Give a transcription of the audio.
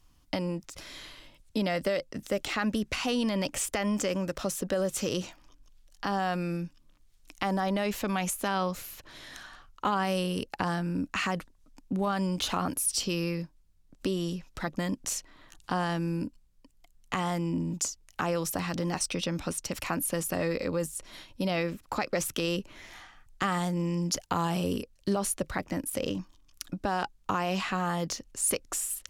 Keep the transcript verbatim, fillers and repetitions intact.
And, you know, there, there can be pain in extending the possibility. Um, and I know for myself, I um, had one chance to be pregnant, um, and I also had an estrogen positive cancer, so it was, you know, quite risky, and I lost the pregnancy. But I had six